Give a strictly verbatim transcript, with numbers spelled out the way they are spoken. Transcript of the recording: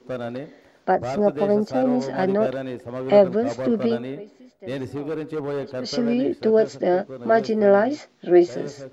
but Singaporean Chinese are not averse to being racist, especially towards the marginalized races.